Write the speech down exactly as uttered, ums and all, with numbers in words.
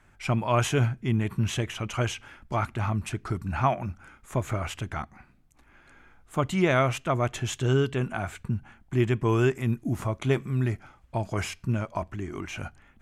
som også i nitten seksogtres bragte ham til København for første gang. For de af os, der var til stede den aften, blev det både en uforglemmelig og rystende oplevelse.